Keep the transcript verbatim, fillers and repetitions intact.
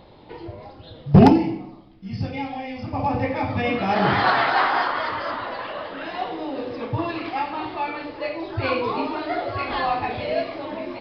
Bule? Isso a minha mãe usa pra fazer café em casa. Não, Lúcio, bule é uma forma de preconceito. E quando você coloca aquele